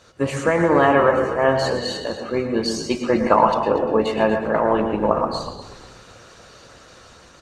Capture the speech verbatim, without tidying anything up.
The frame and ladder references a previous secret gospel which has apparently been lost.